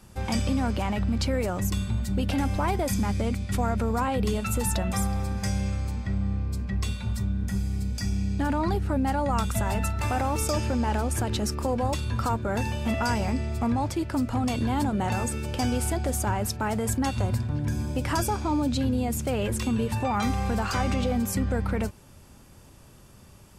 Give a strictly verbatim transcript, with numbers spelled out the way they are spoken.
and inorganic materials. We can apply this method for a variety of systems. Not only for metal oxides, but also for metals such as cobalt, copper, and iron, or multi-component nanometals can be synthesized by this method. Because a homogeneous phase can be formed for the hydrogen supercritical